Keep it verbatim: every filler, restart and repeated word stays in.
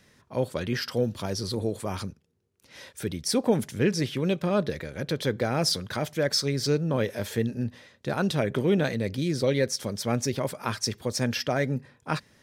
auch weil die Strompreise so hoch waren. Für die Zukunft will sich Uniper, der gerettete Gas- und Kraftwerksriese, neu erfinden. Der Anteil grüner Energie soll jetzt von zwanzig auf achtzig Prozent steigen.